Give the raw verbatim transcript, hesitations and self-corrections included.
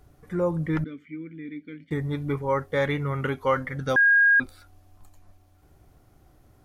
Whitlock did a few lyrical changes before Terry Nunn recorded the vocals.